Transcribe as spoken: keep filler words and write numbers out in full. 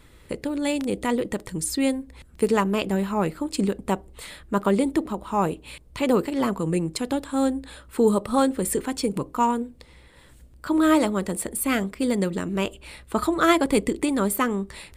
Vậy tốt lên để ta luyện tập thường xuyên. Việc làm mẹ đòi hỏi không chỉ luyện tập mà còn liên tục học hỏi, thay đổi cách làm của mình cho tốt hơn, phù hợp hơn với sự phát triển của con. Không ai là hoàn toàn sẵn sàng khi lần đầu làm mẹ, và không ai có thể tự tin nói rằng